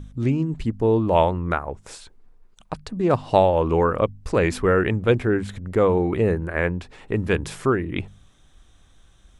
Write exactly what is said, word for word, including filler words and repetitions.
Lean people, long mouths. Ought to be a hall or a place where inventors could go in and invent free.